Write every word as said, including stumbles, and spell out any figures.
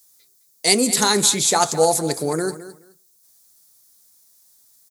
anytime she shot the ball from the corner,